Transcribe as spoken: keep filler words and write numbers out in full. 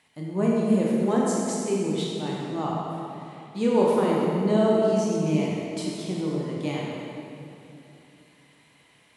And when you have once extinguished my love, you will find no easy man to kindle it again.